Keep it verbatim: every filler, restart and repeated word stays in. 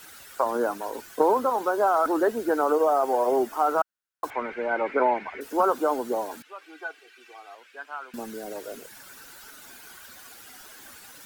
ဆောင်ရမှာဘုံတော့ဘက်ကအခုလက်ရှိကျွန်တော်တို့ကဟိုဖားစားခုနှစ်ဆယ်ကတော့ပြောင်းအောင်ပါလေသူကတော့ပြောင်းကိုပြောင်းအောင်သူကပြောကြပြည့်သွားတာကိုပြန်ထားလို့မမရတော့ပဲ